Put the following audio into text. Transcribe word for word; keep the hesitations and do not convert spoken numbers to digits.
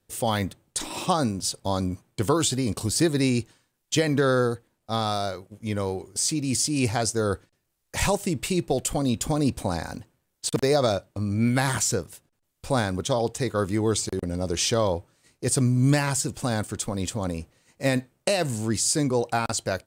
find tons on diversity, inclusivity, gender. Uh, you know, C D C has their Healthy People twenty twenty plan. So they have a, a massive plan, which I'll take our viewers through in another show. It's a massive plan for twenty twenty. And every single aspect